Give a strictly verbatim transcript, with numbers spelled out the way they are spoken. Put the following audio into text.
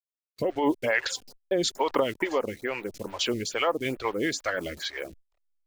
Hubble X es otra activa región de formación estelar dentro de esta galaxia.